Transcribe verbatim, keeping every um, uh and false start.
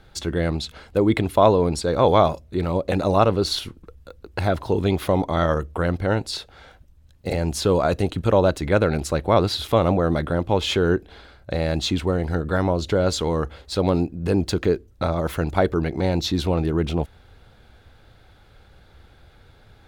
Instagrams that we can follow and say, oh, wow, you know, and a lot of us have clothing from our grandparents. And so I think you put all that together and it's like, wow, this is fun. I'm wearing my grandpa's shirt and she's wearing her grandma's dress, or someone then took it, uh, our friend Piper McMahon, she's one of the original